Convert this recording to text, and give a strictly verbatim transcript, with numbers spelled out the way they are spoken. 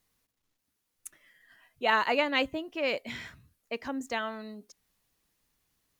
Yeah, again, I think it it comes down